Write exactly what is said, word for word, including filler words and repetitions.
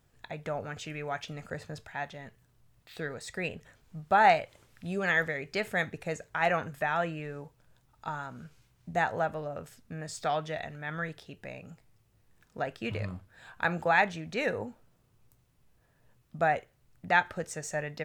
I don't want you to be watching the Christmas pageant through a screen. But you and I are very different because I don't value um, that level of nostalgia and memory keeping like you do. Mm-hmm. I'm glad you do, but that puts us at a